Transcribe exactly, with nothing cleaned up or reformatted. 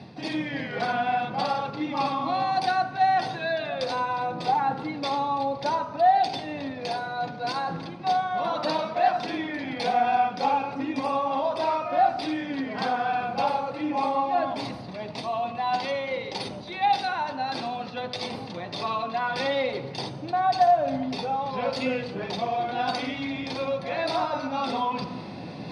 Un bâtiment, on t'a perdu. Un bâtiment, on t'a perdu. Un bâtiment, on t'a perdu. Un bâtiment, on t'a perdu. Un bâtiment. Je t'y souhaite bon arrêt. Giovanna, non, je t'y souhaite bon arrêt. Malheureux, je t'y souhaite bon arrêt.